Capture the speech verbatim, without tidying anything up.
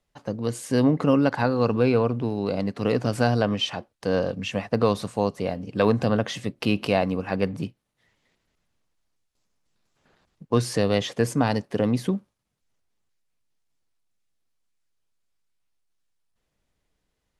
براحتك، بس ممكن اقول لك حاجه غربيه برضو، يعني طريقتها سهله، مش هت مش محتاجه وصفات يعني، لو انت مالكش في الكيك يعني والحاجات دي. بص يا باشا، تسمع عن التيراميسو؟